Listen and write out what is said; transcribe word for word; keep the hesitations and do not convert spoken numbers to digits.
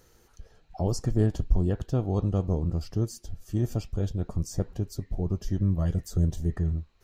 Ausgewählte Projekte wurden dabei unterstützt, vielversprechende Konzepte zu Prototypen weiterzuentwickeln.